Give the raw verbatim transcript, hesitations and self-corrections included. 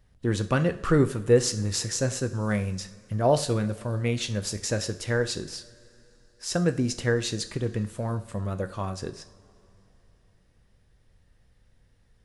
There is abundant proof of this in the successive moraines and also in the formation of successive terraces. Some of these terraces could have been formed from other causes.